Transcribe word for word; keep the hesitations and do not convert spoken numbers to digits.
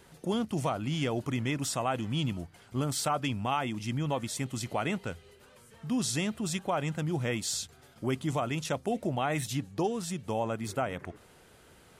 Quanto valia o primeiro salário mínimo, lançado em maio de mil novecentos e quarenta? duzentos e quarenta mil réis, o equivalente a pouco mais de doze dólares da época.